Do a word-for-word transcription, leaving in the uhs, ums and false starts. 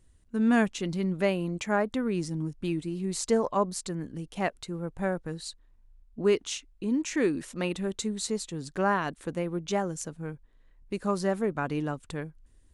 The merchant in vain tried to reason with Beauty, who still obstinately kept to her purpose, which, in truth, made her two sisters glad, for they were jealous of her, because everybody loved her.